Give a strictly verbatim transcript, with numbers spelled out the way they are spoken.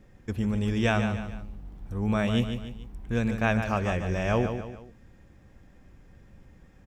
คือพิมพ์วันนี้หรือยังรู้ไหมเรื่องนั้นกลายเป็นข่าวใหญ่ไปแล้ว